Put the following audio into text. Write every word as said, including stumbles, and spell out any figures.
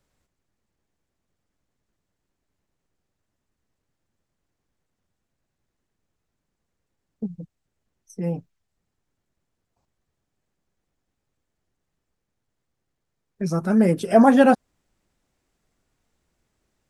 Sim, exatamente. É uma geração